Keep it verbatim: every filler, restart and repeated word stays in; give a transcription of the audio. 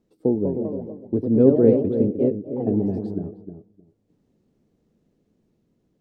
full length, with no break between it and the next note.